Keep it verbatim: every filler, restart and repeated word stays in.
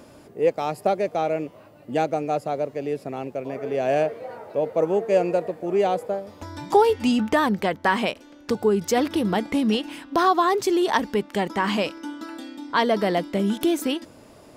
एक आस्था के कारण यहाँ गंगा सागर के लिए स्नान करने के लिए आया है, तो प्रभु के अंदर तो पूरी आस्था है। कोई दीपदान करता है तो कोई जल के मध्य में भावांजलि अर्पित करता है। अलग अलग तरीके से